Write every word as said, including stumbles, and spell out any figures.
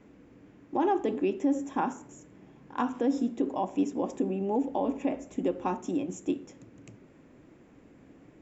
One of the greatest tasks after he took office was to remove all threats to the party and state.